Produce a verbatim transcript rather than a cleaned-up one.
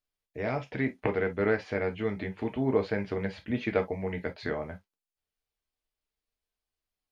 E altri potrebbero essere aggiunti in futuro senza un'esplicita comunicazione.